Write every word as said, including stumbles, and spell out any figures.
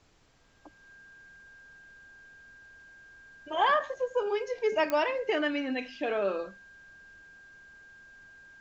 Nossa, isso é muito difícil. Agora eu entendo a menina que chorou.